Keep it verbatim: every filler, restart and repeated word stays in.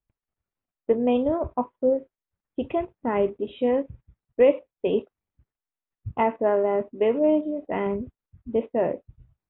The menu offers chicken side dishes, breadsticks, as well as beverages and desserts.